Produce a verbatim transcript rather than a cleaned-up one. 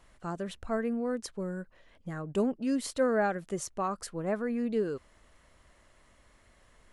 Father's parting words were, "Now don't you stir out of this box, whatever you do."